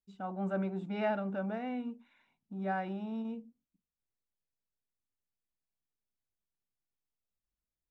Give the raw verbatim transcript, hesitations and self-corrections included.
Alguns amigos vieram também. E aí